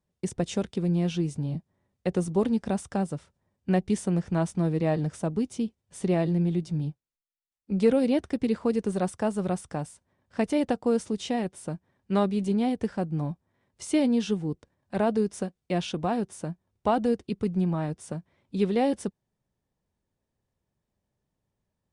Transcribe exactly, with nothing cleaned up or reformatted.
из подчеркивания жизни. Это сборник рассказов, написанных на основе реальных событий с реальными людьми. Герой редко переходит из рассказа в рассказ, хотя и такое случается, но объединяет их одно – все они живут, радуются и ошибаются, падают и поднимаются, являются